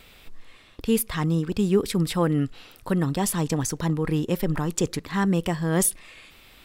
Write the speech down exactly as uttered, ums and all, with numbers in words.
ที่สถานีวิทยุชุมชนคนหนองย่าไซจังหวัดสุพรรณบุรี เอฟ เอ็ม หนึ่งร้อยเจ็ดจุดห้า เมกะเฮิรตซ์